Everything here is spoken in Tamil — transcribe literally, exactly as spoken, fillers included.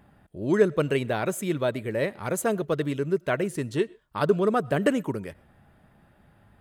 ஊழல் பண்ற இந்த அரசியல்வாதிகள அரசாங்க பதவியிலிருந்து தடை செஞ்சு அது மூலமா தண்டனை குடுங்க.